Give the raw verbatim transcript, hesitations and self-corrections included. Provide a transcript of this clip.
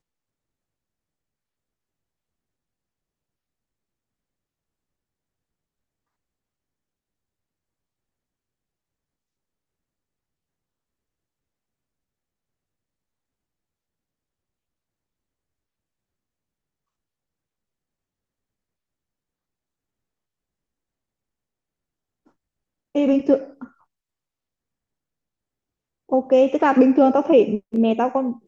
Ê, bình thường ok, tức là bình thường tao thấy mẹ tao còn